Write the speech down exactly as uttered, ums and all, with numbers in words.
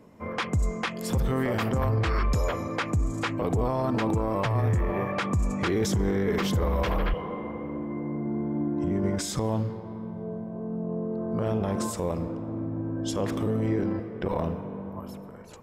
South Korea, dog. Wagwan, wagwan. Hey, switch, dog. You mean son? Man like son. South Korean, dog.